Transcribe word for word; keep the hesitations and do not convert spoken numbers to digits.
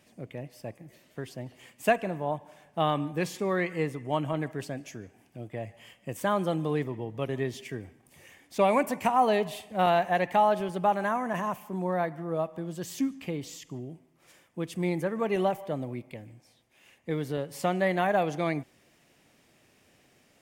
Okay, second, first thing. Second of all, um, this story is one hundred percent true, okay? It sounds unbelievable, but it is true. So I went to college, uh, at a college that was about an hour and a half from where I grew up. It was a suitcase school, which means everybody left on the weekends. It was a Sunday night. I was going